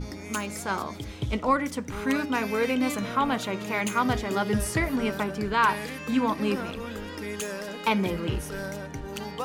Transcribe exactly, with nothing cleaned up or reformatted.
myself in order to prove my worthiness and how much I care and how much I love. And certainly if I do that, you won't leave me. And they leave.